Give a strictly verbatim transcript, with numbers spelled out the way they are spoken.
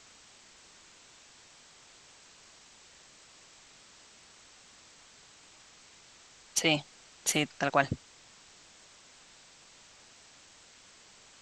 Sí, sí, tal cual.